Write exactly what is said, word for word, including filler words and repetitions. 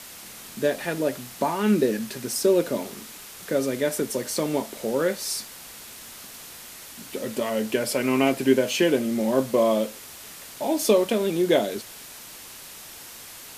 that had like bonded to the silicone, because I guess it's like somewhat porous. I guess I know not to do that shit anymore, but also telling you guys.